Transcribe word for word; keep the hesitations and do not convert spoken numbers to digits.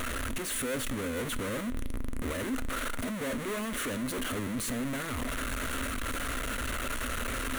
His first words were, "Well, and what do our friends at home say now?"